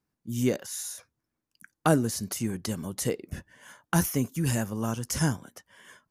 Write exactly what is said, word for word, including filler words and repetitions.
Yes, I listened to your demo tape. I think you have a lot of talent.